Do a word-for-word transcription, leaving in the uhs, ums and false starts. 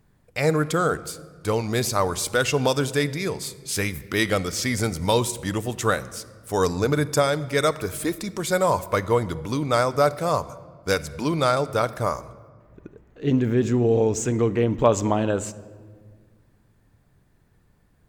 and returns. Don't miss our special Mother's Day deals. Save big on the season's most beautiful trends. For a limited time, get up to fifty percent off by going to Blue Nile dot com. That's Blue Nile dot com. Individual single game plus minus